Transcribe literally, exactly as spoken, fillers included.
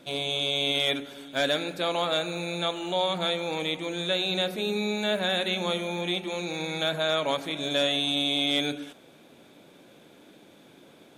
ألم تر أن الله يولج الليل في النهار ويولج النهار في الليل